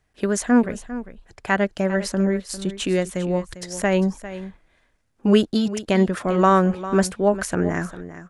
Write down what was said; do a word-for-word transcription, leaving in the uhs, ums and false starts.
He was hungry, but Karak gave her some roots to chew as they walked, saying, "We eat again before long, must walk some now."